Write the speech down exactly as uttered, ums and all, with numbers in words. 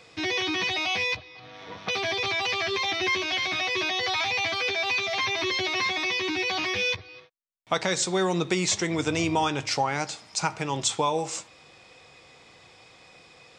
Okay, so we're on the B string with an E minor triad, tapping on twelve.